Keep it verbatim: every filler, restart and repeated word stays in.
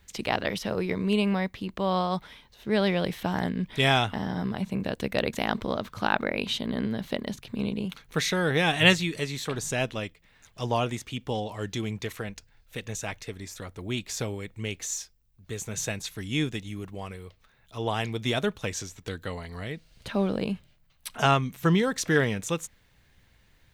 together. So you're meeting more people. It's really, really fun. Yeah. Um, I think that's a good example of collaboration in the fitness community. For sure. Yeah. And as you, as you sort of said, like a lot of these people are doing different fitness activities throughout the week. So it makes business sense for you that you would want to align with the other places that they're going, right? Totally. Um, from your experience, let's